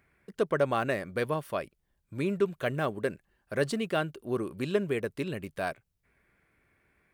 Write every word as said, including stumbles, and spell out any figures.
அடுத்த படமான பெவாஃபாய், மீண்டும் கண்ணாவுடன் ரஜினிகாந்த் ஒரு வில்லன் வேடத்தில் நடித்தார்.